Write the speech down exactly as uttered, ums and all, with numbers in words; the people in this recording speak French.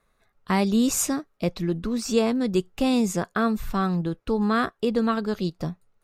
Alice est le douzième des quinze enfants de Thomas et de Marguerite.